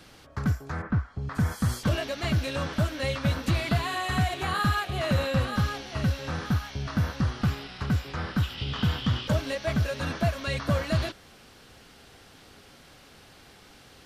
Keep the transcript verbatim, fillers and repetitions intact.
பெற்றதில் பெருமை கொள்ளது